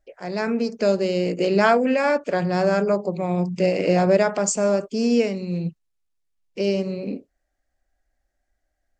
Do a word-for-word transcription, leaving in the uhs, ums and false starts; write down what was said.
al ámbito de, del aula, trasladarlo como te habrá pasado a ti en, en,